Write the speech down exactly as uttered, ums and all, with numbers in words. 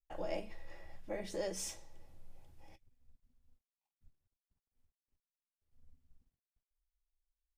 that way versus